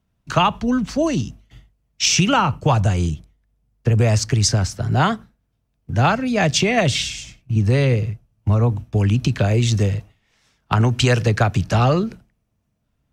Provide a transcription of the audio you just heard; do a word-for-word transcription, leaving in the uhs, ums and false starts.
capul foii. Și la coada ei trebuia scris asta, da? Dar e aceeași idee, mă rog, politică aici de a nu pierde capital,